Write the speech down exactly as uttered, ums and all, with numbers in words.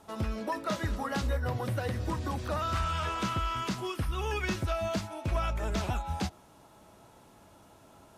Mboka bivulange no musayi kuduka kusubizo kukwagala